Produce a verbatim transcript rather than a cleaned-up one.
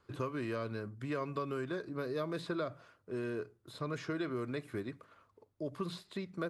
E, Tabii yani bir yandan öyle. Ya mesela e, sana şöyle bir örnek vereyim. OpenStreetMap